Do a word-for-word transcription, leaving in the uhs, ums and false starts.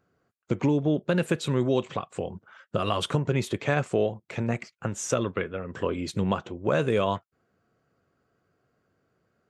The global benefits and rewards platform that allows companies to care for, connect, and celebrate their employees no matter where they are